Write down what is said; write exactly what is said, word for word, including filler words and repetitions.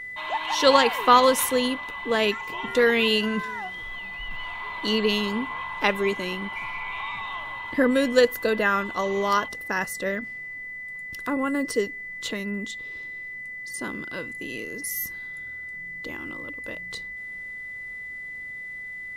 She'll like fall asleep like during eating, everything. Her moodlets go down a lot faster. I wanted to change some of these down a little bit.